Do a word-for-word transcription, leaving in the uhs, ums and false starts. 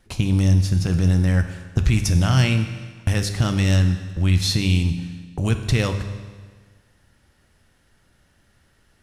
came in since I've been in there. The Pizza nine has come in. We've seen Whiptail